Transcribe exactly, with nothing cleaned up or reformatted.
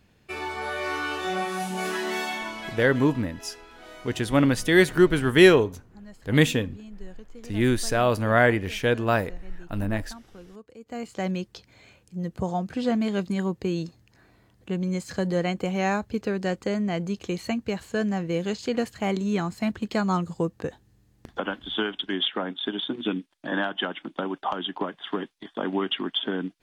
Their movements, which is when a mysterious group is revealed. Their mission, to use Sal's notoriety to shed light on the next. État islamique. Ils ne pourront plus jamais revenir au pays. Le ministre de l'Intérieur, Peter Dutton, a dit que les cinq personnes avaient rejeté l'Australie en s'impliquant dans le groupe. They don't deserve to be Australian citizens, and in our judgment, they would pose a great threat if they were to return